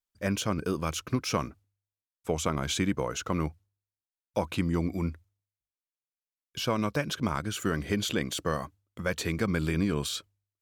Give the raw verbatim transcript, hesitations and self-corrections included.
Anton Edvards Knudson, forsanger i City Boys, kom nu, og Kim Jong-un. Så når Dansk Markedsføring henslængt spørger, hvad tænker millennials,